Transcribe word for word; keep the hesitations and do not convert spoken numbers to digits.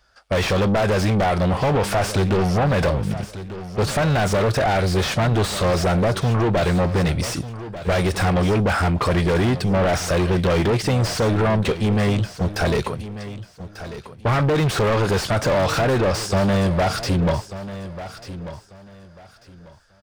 و انشالله بعد از این برنامه ها با فصل دوم ادامه میدیم. لطفاً نظرات ارزشمند و سازندتون رو برای ما بنویسید و اگه تمایل به همکاری دارید ما رو از طریق دایرکت اینستاگرام یا ایمیل مطلع کنید. با هم بریم سراغ قسمت آخر داستان وقتی ما.